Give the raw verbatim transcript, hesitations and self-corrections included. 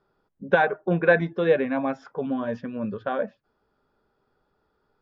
dar un granito de arena más como a ese mundo, ¿sabes?